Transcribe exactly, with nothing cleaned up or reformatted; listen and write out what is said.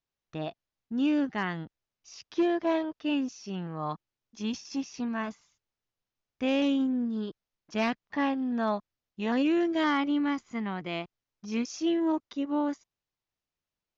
て乳がん、子宮がん検診を実施します。定員に若干の余裕がありますので、受診を希望す